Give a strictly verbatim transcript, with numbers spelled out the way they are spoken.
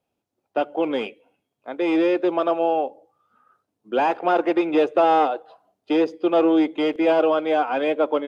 తక్కువ ఉన్నాయి. అంటే ఇదైతే మనము బ్లాక్ మార్కెటింగ్ చేస్తా చేస్తున్నారు ఈ కేటీఆర్ అని అనేక కొన్ని